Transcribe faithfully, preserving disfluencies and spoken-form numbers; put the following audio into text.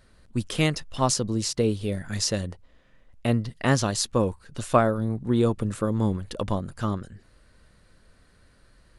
"We can't possibly stay here," I said, and as I spoke, the firing reopened for a moment upon the common.